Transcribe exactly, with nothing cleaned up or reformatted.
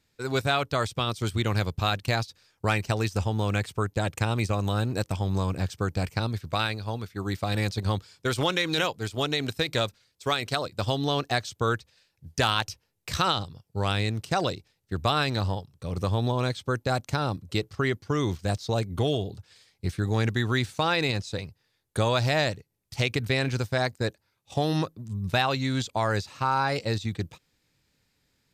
Without our sponsors, we don't have a podcast. Ryan Kelly's the home loan expert dot com. He's online at the home loan expert dot com. If you're buying a home, if you're refinancing a home, there's one name to know. There's one name to think of. It's Ryan Kelly, the home loan expert dot com. Ryan Kelly. If you're buying a home, go to the home loan expert dot com. Get pre-approved. That's like gold. If you're going to be refinancing, go ahead. Take advantage of the fact that home values are as high as you could